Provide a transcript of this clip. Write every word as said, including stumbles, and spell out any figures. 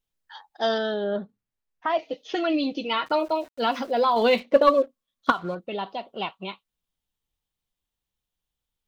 เออใช่ซึ่งมันมีจริงๆนะต้องต้องแล้วแล้วเราเว้ยก็ต้องขับรถไปรับจากแลบเนี้ย